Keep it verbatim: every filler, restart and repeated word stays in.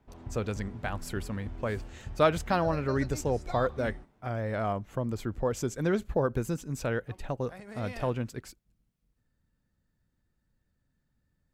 so it doesn't bounce through so many plays. So I just kind of wanted to read this little part that I uh, from this report. It says, in the report, Business Insider Intelli uh, Intelligence ex